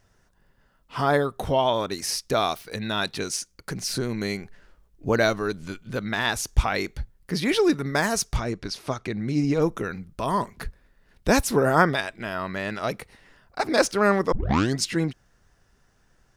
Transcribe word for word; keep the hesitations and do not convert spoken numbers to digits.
higher quality stuff and not just consuming whatever the, the mass pipe. Because usually the mass pipe is fucking mediocre and bunk. That's where I'm at now, man. Like, I've messed around with the mainstream